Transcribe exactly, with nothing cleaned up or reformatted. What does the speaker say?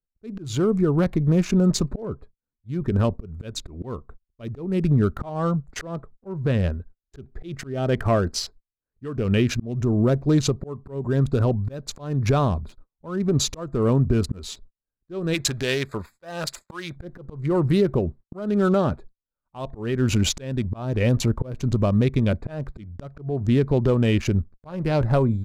They deserve your recognition and support. You can help put vets to work by donating your car, truck, or van to Patriotic Hearts. Your donation will directly support programs to help vets find jobs or even start their own business. Donate today for fast, free pickup of your vehicle, running or not. Operators are standing by to answer questions about making a tax-deductible vehicle donation. Find out how